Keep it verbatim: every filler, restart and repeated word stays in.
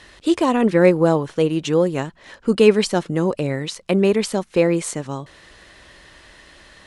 He got on very well with Lady Julia, who gave herself no airs and made herself very civil.